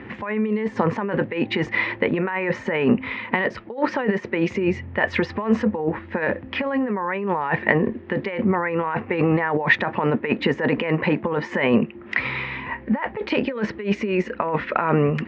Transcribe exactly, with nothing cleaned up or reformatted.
foaminess on some of the beaches that you may have seen. And it's also the species that's responsible for killing the marine life, and the dead marine life being now washed up on the beaches that, again, people have seen. That particular species of um,